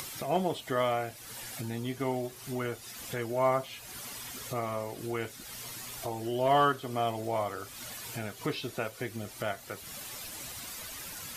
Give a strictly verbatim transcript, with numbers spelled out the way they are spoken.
it's almost dry, and then you go with a wash uh, with a large amount of water, and it pushes that pigment back. That